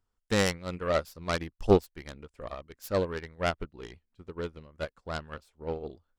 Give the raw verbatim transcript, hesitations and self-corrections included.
Staying under us, a mighty pulse began to throb, accelerating rapidly to the rhythm of that clamorous roll.